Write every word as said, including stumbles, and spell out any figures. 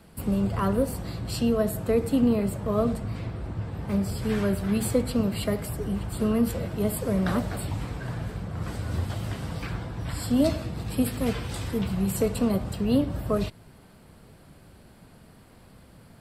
named Alice. She was thirteen years old and she was researching if sharks eat humans, yes or not. She, she started researching at three, four.